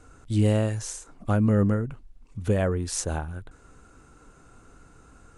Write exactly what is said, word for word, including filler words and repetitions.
Yes, I murmured, very sad.